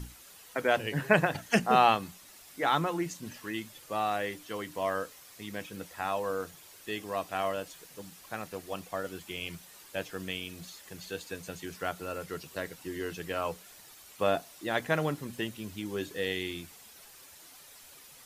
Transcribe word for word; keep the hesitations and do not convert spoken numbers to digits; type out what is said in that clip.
I bet. um, yeah, I'm at least intrigued by Joey Bart. You mentioned the power, big raw power. That's the, kind of the one part of his game that's remained consistent since he was drafted out of Georgia Tech a few years ago. But yeah, I kind of went from thinking he was a